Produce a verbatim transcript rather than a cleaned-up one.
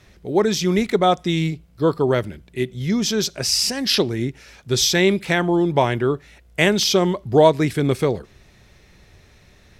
But what is unique about the Gurkha Revenant? It uses essentially the same Cameroon binder and some broadleaf in the filler.